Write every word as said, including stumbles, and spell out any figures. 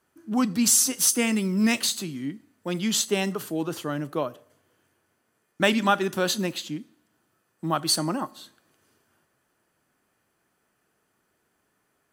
would be standing next to you when you stand before the throne of God. Maybe it might be the person next to you. It might be someone else.